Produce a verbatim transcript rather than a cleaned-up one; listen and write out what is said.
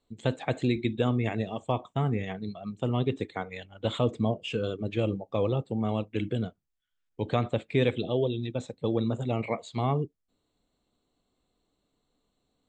فتحت لي قدامي يعني آفاق ثانية. يعني مثل ما قلت لك، يعني أنا دخلت مو- ش- مجال المقاولات ومواد البناء، وكان تفكيري في الأول إني بس أكون مثلا رأس مال.